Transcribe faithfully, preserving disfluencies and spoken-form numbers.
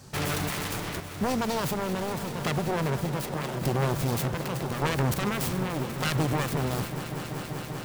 Bienvenidos y bienvenidos a este capítulo novecientos cuarenta y nueve de Ciencia Perfecta. Bueno, estamos en el capítulo